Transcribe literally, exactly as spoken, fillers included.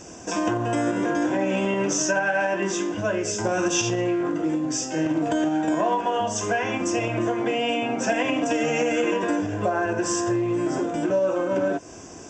The pain inside is replaced by the shame of being stained, almost fainting from being tainted by the stains of blood.